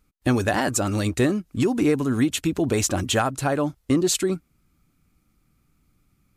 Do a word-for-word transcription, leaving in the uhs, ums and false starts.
And with ads on LinkedIn, you'll be able to reach people based on job title, industry,